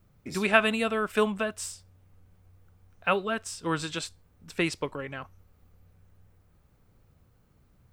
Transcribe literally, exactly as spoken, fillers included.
Do we have any other Film Vets outlets, or is it just Facebook right now?